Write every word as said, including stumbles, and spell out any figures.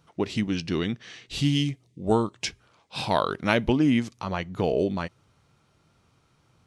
what he was doing. He worked hard. And I believe my goal, my